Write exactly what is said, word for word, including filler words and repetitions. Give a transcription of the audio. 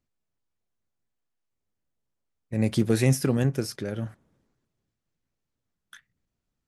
En equipos e instrumentos, claro.